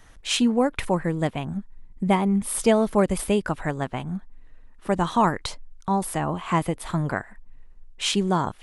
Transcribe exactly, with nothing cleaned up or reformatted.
She worked for her living, then still for the sake of her living. For the heart also has its hunger. She loved.